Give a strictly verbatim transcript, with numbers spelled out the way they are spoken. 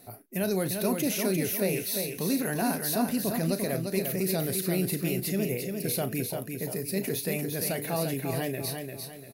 In other words, In other don't words, just don't show just your face. face. Believe it or not, some people some can look at a big face on the screen to be intimidating to some people. It's, it's interesting, the psychology behind this.